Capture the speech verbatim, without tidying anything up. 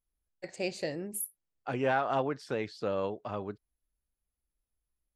expectations. Uh, yeah, I would say so. I would